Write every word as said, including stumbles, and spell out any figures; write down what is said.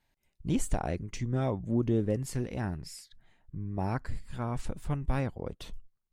Nächster Eigentümer wurde Wenzel Ernst, Markgraf von Bayreuth.